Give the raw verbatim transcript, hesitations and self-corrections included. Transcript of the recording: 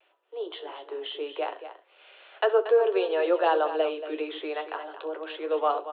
Nincs lehetősége. Ez a törvény a jogállam leépülésének állatorvosi lova.